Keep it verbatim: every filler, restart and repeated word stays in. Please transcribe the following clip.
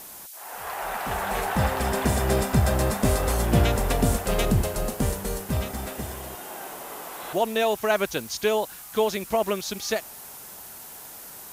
one nil for Everton, still causing problems some set